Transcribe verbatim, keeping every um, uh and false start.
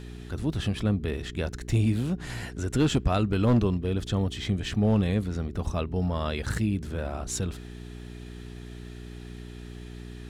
כתבו את השם שלהם בשגיאת כתיב. זה טריו שפעל בלונדון ב-אלף תשע מאות שישים ושמונה, וזה מתוך האלבום היחיד והסלף